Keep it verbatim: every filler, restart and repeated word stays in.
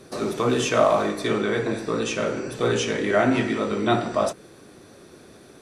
stoljeća, ali cijelo devetnaesto stoljeća i ranije bila dominantna pasta.